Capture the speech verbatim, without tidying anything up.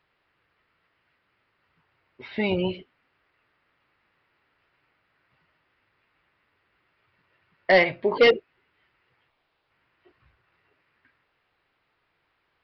Sim. É, porque